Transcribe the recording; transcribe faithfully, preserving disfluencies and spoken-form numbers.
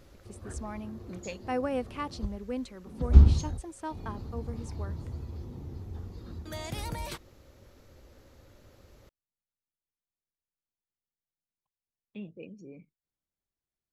This morning, okay. By way of catching Midwinter before he shuts himself up over his work. Entendi.